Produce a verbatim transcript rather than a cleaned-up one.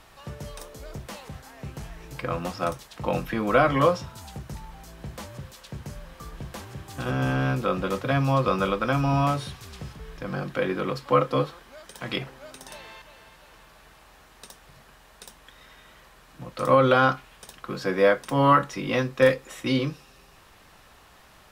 que vamos a configurarlos. Eh, ¿Dónde lo tenemos? ¿Dónde lo tenemos? Se me han perdido los puertos. Aquí. Motorola, Q C D A port, siguiente, sí.